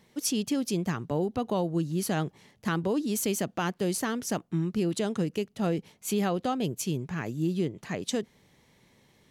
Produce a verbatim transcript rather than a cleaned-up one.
次挑戰譚寶，不過會議上譚寶以四十八對三十五票將佢擊退。事後多名前排議員提出